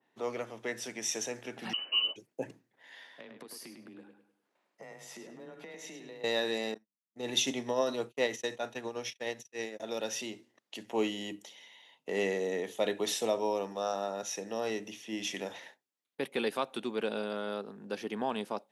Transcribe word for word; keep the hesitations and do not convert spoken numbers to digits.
fotografo penso che sia sempre più difficile. È impossibile. Eh sì, a meno che sì, le, le- nelle cerimonie, ok, se hai tante conoscenze, allora sì, che puoi eh, fare questo lavoro, ma se no è difficile. Perché l'hai fatto tu per, eh, da cerimonia? Hai fatto?